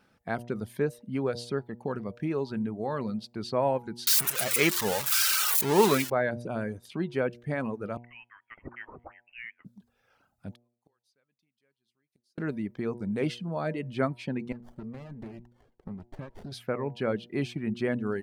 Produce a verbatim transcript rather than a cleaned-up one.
after the Fifth U S Circuit Court of Appeals in New Orleans dissolved its uh, April ruling by a, a three-judge panel that up considered the appeal. The nationwide injunction against the mandate from the Texas federal judge issued in January